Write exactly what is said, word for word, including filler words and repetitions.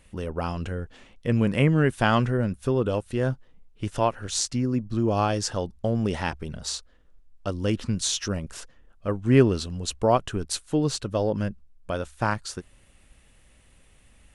around her, and when Amory found her in Philadelphia, he thought her steely blue eyes held only happiness. A latent strength, a realism was brought to its fullest development by the facts that